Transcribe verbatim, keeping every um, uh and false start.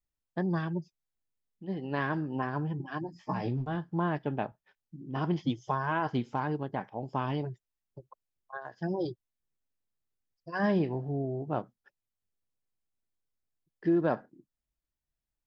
แล้วน้ำมันเรื่องน้ำน้ำน้ำมันใสมากมากจนแบบน้ำเป็นสีฟ้าสีฟ้าคือมาจากท้องฟ้าที่มันมาใช่ใช่โอ้โหแบบคือแบบ